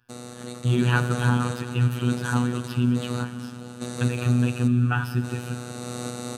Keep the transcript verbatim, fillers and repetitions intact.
You have the power to influence how your team interacts, and it can make a massive difference.